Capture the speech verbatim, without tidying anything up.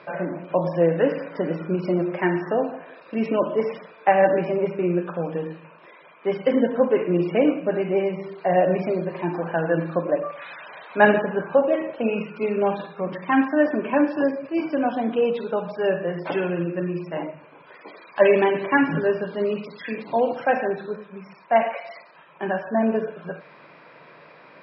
Observers to this meeting of Council, please note this uh, meeting is being recorded. This isn't a public meeting, but it is a meeting of the Council held in public. Members of the public, please do not approach councillors, and councillors, please do not engage with observers during the meeting. I remind councillors of the need to treat all present with respect and as members of the